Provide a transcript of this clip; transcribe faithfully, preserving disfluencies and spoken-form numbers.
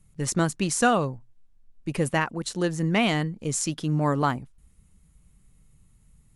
This must be so, because that which lives in man is seeking more life.